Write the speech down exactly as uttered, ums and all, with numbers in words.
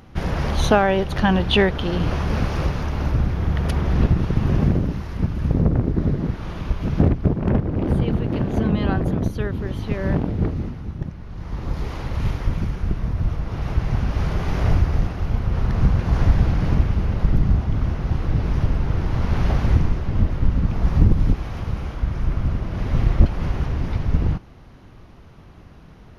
Sorry, it's kind of jerky. Let's see if we can zoom in on some surfers here.